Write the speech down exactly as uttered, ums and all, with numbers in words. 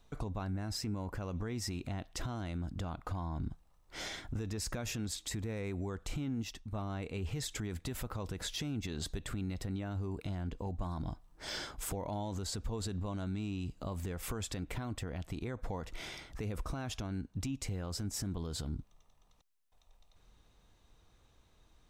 Article by Massimo Calabresi at time dot com. The discussions today were tinged by a history of difficult exchanges between Netanyahu and Obama. For all the supposed bon ami of their first encounter at the airport, they have clashed on details and symbolism.